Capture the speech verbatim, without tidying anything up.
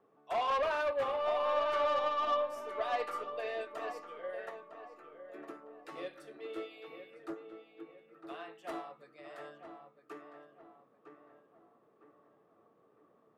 All I want's the right to live, mister. Give to me my job again.